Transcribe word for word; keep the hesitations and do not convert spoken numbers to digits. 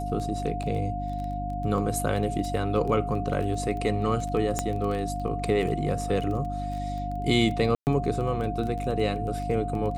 Entonces si sé que no me está beneficiando, o al contrario, sé que no estoy haciendo esto, que debería hacerlo, y tengo como que esos momentos de claridad en los que como